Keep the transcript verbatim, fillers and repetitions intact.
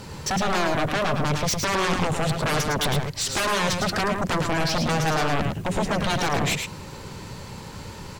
Centralna Europa, la manifestarea au fost groaznice. Spania a spus că nu putem folosi baza la noi. Au fost neprijateloși.